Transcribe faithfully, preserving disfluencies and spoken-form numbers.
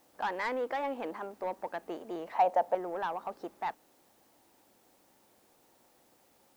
ก่อนหน้านี้ก็ยังเห็นทำตัวปกติดีใครจะไปรู้ล่ะว่าเขาคิดแบบ